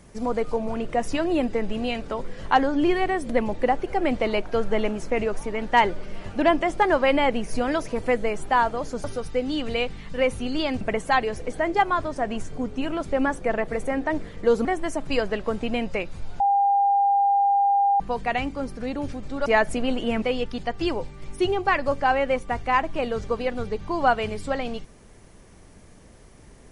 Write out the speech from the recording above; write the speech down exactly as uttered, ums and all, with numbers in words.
de comunicación y entendimiento a los líderes democráticamente electos del hemisferio occidental. Durante esta novena edición, los jefes de Estado sostenible, resiliente, empresarios están llamados a discutir los temas que representan los grandes desafíos del continente. Enfocará en construir un futuro civil y equitativo. Sin embargo, cabe destacar que los gobiernos de Cuba, Venezuela y Nicaragua